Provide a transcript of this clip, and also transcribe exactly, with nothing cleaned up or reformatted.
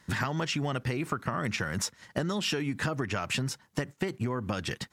how much you want to pay for car insurance, and they'll show you coverage options that fit your budget.